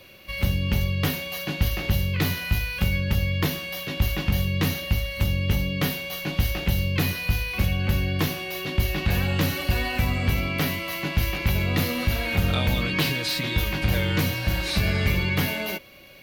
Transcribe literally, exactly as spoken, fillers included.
I wanna kiss you.